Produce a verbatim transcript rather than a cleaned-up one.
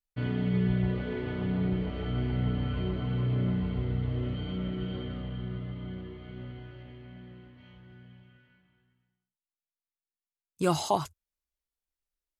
Jag hat